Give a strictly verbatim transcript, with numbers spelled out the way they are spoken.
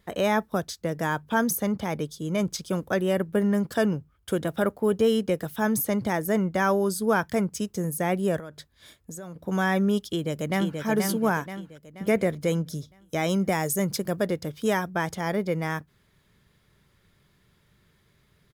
Airport daga Farm Center da ke nan cikin ƙwaryar birnin Kano. To da farko dai daga Farm Center zan dawo zuwa kan titin Zaria Road, zan kuma miƙe daga nan har zuwa Gadar Dangi, yayin da zan ci gaba da tafiya ba tare da na